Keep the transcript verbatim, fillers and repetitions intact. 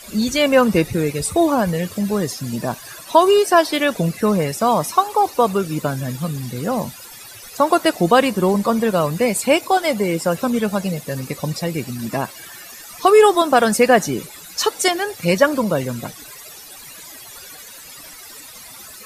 이재명 대표에게 소환을 통보했습니다. 허위 사실을 공표해서 선거법을 위반한 혐의인데요. 선거 때 고발이 들어온 건들 가운데 세 건에 대해서 혐의를 확인했다는 게 검찰 얘기입니다. 허위로 본 발언 세 가지. 첫째는 대장동 관련 발.